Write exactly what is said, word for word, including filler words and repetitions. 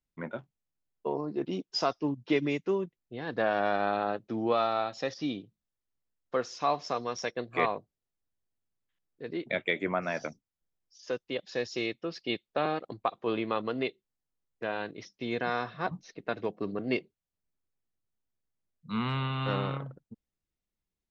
Itu? Oh, jadi satu game itu ya ada dua sesi, first half sama second Oke, half. Jadi oke gimana itu? setiap sesi itu sekitar empat puluh lima menit dan istirahat sekitar dua puluh menit. Nah, Hmm,